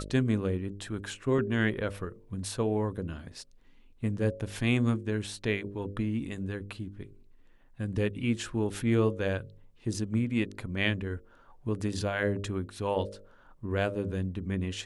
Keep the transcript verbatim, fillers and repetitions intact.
stimulated to extraordinary effort when so organized, in that the fame of their state will be in their keeping, and that each will feel that his immediate commander will desire to exalt rather than diminish